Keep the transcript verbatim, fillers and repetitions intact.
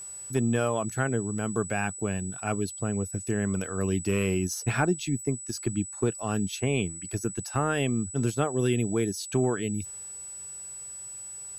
Even know, I'm trying to remember back when I was playing with Ethereum in the early days. How did you think this could be put on chain? Because at the time, there's not really any way to store anything.